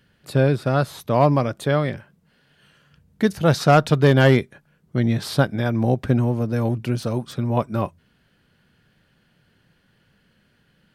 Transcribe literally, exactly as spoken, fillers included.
'Tis a stormer, I tell you. Good for a Saturday night when you're sitting there moping over the old results and whatnot.